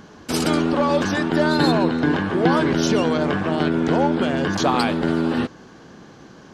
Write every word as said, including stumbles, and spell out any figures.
Who throws it down? Juancho Hernan Gomez side.